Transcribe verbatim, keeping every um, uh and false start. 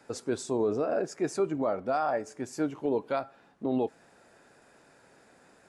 As pessoas, ah, esqueceu de guardar, esqueceu de colocar num local.